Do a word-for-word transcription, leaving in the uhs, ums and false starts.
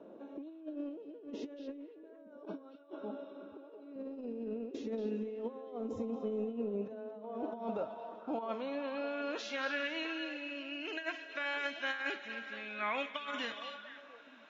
من شر ما خلق ومن شر غاسق إذا وقب ومن شر النفاثات في العقد